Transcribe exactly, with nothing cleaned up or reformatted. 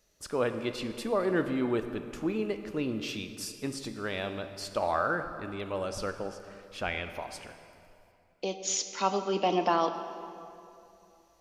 Let's go ahead and get you to our interview with Between Clean Sheets Instagram star in the M L S circles, Cheyenne Foster. It's probably been about